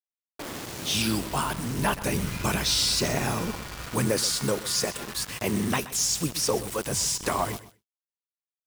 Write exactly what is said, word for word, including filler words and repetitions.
You are nothing but a shell. When the snow settles and night sweeps over the starry